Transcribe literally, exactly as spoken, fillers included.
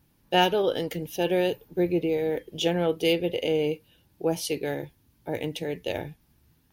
Battle and Confederate Brigadier General David A. Weisiger are interred there.